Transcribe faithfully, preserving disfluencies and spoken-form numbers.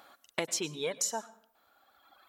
Athenienser